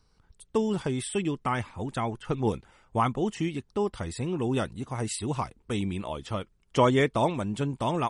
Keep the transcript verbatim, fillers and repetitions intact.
都係需要戴口罩出門。環保署亦都提醒老人以及係小孩避免外出。在野黨民進黨立